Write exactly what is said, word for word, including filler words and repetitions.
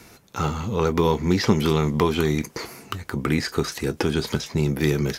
A, lebo myslím, že len v Božej blízkosti a to, že sme s ním, vieme